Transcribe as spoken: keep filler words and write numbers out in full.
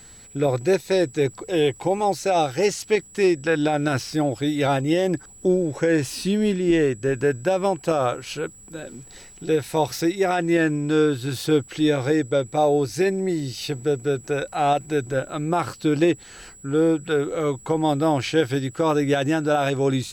leur défaite, euh, commencer à respecter de la nation iranienne ou euh, s'humilier de, de, davantage. Euh, les forces iraniennes ne se plieraient euh, pas aux ennemis euh, de, à de, de marteler le de, euh, commandant en chef du corps des gardiens de la Révolution.